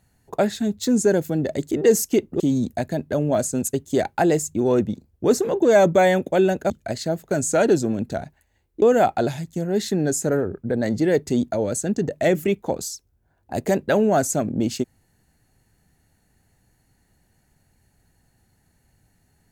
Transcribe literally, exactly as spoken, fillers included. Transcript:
ƙarshen cin zarafin da ake da suke ɗauke yi a kan ɗan wasan tsakiya Alex Iwobi. Wasu magoya bayan ƙwallon ƙafa a shafukan sada zumunta ɗora alhakin rashin nasarar da Najeriya ta yi a wasanta da Ivory Coast a kan ɗan wasan mai shekaru